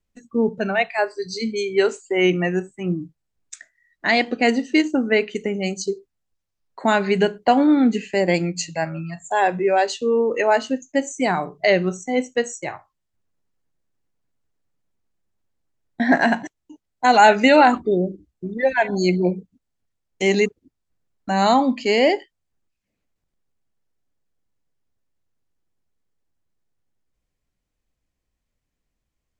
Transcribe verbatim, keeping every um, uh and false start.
Desculpa, não é caso de rir, eu sei, mas assim. Ah, é porque é difícil ver que tem gente com a vida tão diferente da minha, sabe? Eu acho, eu acho especial. É, você é especial. Ah lá, viu, Arthur? Viu, amigo? Ele. Não, o quê?